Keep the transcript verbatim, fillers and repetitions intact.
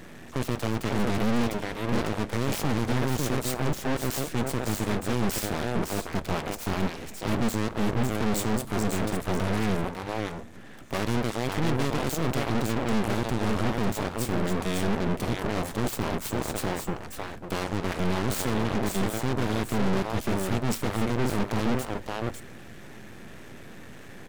Bei den Bereichen würde es unter anderem um weitere Rettungsaktionen gehen, um Druck auf Russland auszuüben. Darüber hinaus soll über die Vorbereitung möglicher Friedensverhandlungen und damit